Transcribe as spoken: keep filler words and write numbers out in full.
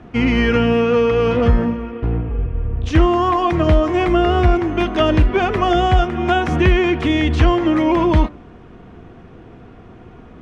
جانان من به قلب من نزدیکی چون روح